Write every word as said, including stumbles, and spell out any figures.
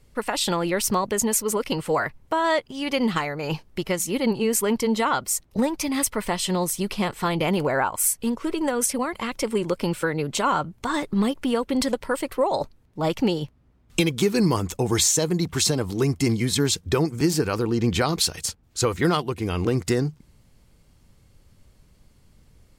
Professional your small business was looking for. But you didn't hire me because you didn't use LinkedIn Jobs. LinkedIn has professionals you can't find anywhere else, including those who aren't actively looking for a new job, but might be open to the perfect role, like me. In a given month, over seventy percent of LinkedIn users don't visit other leading job sites. So if you're not looking on LinkedIn...